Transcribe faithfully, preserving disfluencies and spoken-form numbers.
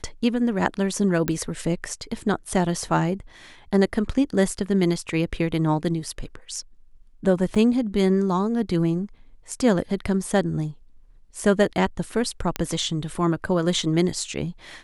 even the rattlers and robies were fixed, if not satisfied, and a complete list of the ministry appeared in all the newspapers. Though the thing had been long a-doing, still it had come suddenly, so that at the first proposition to form a coalition ministry,